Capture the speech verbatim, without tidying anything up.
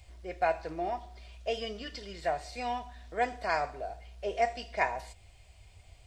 département et une utilisation rentable et efficace.